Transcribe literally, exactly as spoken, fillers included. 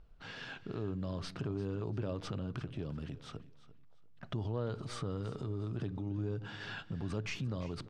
nástroje obrácené proti Americe. Tohle se reguluje nebo začíná ve